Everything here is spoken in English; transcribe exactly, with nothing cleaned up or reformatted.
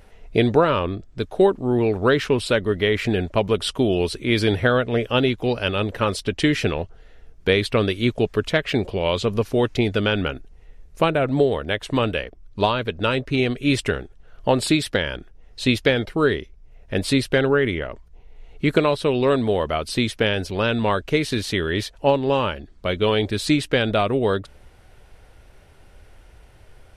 In Brown, the court ruled racial segregation in public schools is inherently unequal and unconstitutional, based on the Equal Protection Clause of the fourteenth Amendment. Find out more next Monday, live at nine p.m. Eastern, on C-SPAN, C-SPAN three, and C-SPAN Radio. You can also learn more about C-SPAN's Landmark Cases series online by going to c span dot org.